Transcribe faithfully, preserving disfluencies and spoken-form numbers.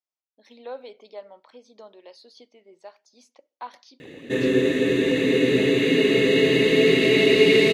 Rylov est également président de la Société des artistes archipolitiques.